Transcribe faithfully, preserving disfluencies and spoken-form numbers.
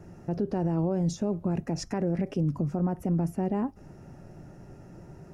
Garatuta dagoen software kaskar horrekin konformatzen bazara,